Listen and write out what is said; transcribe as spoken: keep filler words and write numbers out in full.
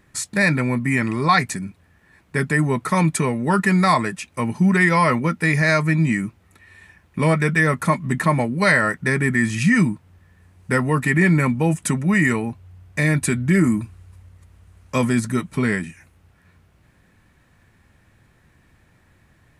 understanding will be enlightened, that they will come to a working knowledge of who they are and what they have in you. Lord, that they'll come, become aware that it is you that work it in them both to will and to do of his good pleasure.